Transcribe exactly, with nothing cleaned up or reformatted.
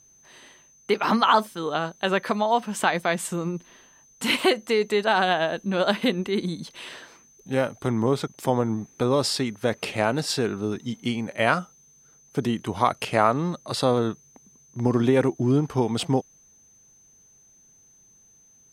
Det var meget federe. Altså, kom over på sci-fi-siden. Det er det, det, der er noget at hente i. Ja, på en måde så får man bedre set, hvad kerneselvet i en er. Fordi du har kernen, og så modulerer du udenpå med små